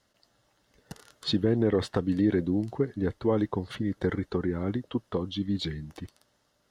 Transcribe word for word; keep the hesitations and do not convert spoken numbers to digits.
Si vennero a stabilire dunque gli attuali confini territoriali tutt'oggi vigenti.